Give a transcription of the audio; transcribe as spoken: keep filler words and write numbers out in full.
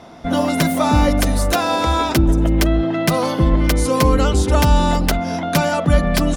Knows the fight to start. Oh, so damn strong. Can you break through